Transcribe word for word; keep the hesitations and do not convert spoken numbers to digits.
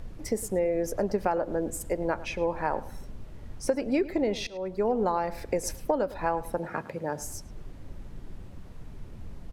latest news and developments in natural health, so that you can ensure your life is full of health and happiness.